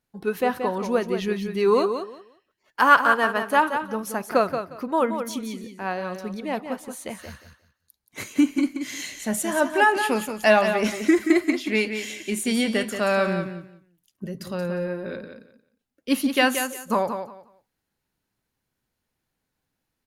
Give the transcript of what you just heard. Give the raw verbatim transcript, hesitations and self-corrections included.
on peut faire quand on joue à des jeux vidéo, a un avatar dans sa com. Comment on l'utilise ? à, Entre guillemets, à quoi ça sert ? Ça sert à plein de choses. Alors, je vais, je vais essayer d'être, euh, d'être euh, efficace dans...